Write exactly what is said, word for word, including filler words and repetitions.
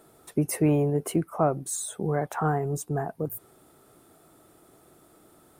between the two clubs were at times met with